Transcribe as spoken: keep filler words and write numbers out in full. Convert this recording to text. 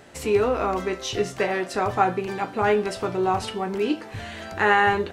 seal uh, which is there itself. I've been applying this for the last one week and